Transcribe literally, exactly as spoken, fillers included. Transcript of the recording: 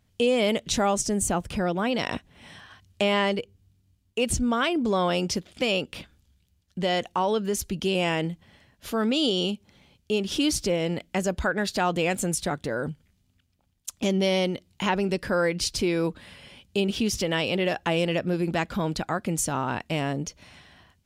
in Charleston, South Carolina. And it's mind-blowing to think that all of this began for me in Houston as a partner-style dance instructor. And then having the courage to, in Houston, I ended up I ended up moving back home to Arkansas, and